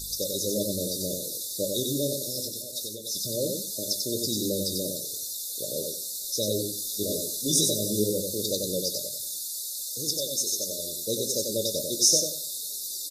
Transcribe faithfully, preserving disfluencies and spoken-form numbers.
That is eleven ninety-nine. But if you want to add an extra lobster tail, that's fourteen ninety-nine. Right? So, you know, we sit down and we order four steak and lobster. Here's where we sit down. They get steak and lobster, except